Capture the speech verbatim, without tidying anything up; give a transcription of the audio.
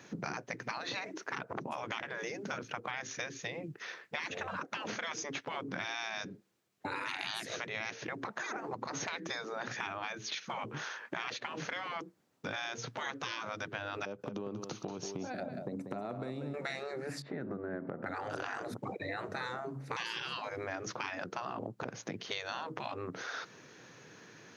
Tem que dar um jeito, cara. Um lugar lindo pra conhecer, assim. Eu acho que não é tão frio assim, tipo, é... é frio, é frio pra caramba, com certeza, né, cara? Mas, tipo, eu acho que é um frio é, suportável, dependendo da época do ano que tu for, assim. É, tem que estar bem, bem vestido, né? Vai pegar uns menos quarenta. Não, menos quarenta não, cara. Você tem que ir, não, pô...